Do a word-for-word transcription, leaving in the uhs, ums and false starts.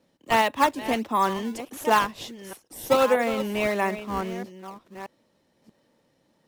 uh, Pattykin Pond slash Southern Nearland Pond